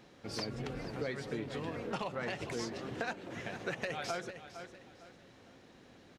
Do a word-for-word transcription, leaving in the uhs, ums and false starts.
Great speech. Oh, Great thanks. speech. Thanks.